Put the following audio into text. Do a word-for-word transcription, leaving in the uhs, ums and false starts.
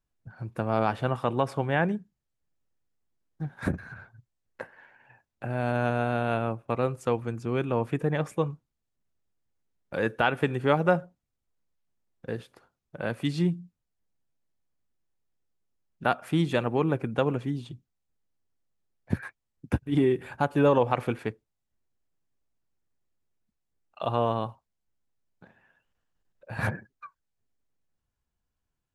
انت ما عشان اخلصهم يعني. آه فرنسا وفنزويلا، هو في تاني اصلا؟ انت عارف ان في واحدة. قشطة. آه فيجي. لا فيجي، انا بقول لك الدولة فيجي. طب ايه، هات لي دولة بحرف الف. اه.